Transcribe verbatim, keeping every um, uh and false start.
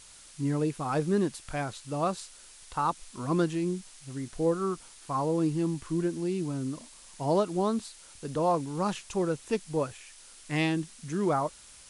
Nearly five minutes passed thus, Top rummaging, the reporter following him prudently, when all at once the dog rushed toward a thick bush and drew out